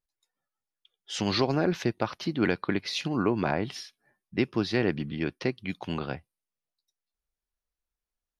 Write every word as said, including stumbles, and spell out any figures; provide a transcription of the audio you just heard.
Son journal fait partie de la collection Low Mills, déposée à la Bibliothèque du Congrès.